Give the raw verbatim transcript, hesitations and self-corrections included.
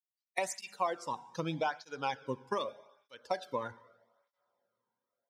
S D card slot coming back to the MacBook Pro, but Touch Bar.